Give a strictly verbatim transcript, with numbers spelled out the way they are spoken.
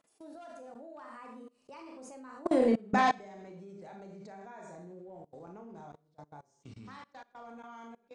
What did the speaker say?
Siku zote huwa haji, yani kusema huyu ni baba amejitangaza ni uongo. Wanaume hawajitangaza. Hata kwa wanawake